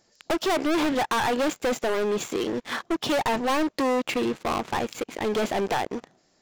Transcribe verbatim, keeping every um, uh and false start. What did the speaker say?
Okay, I don't have the arc. I guess that's the one missing. Okay, I have one, two, three, four, five, six. I guess I'm done.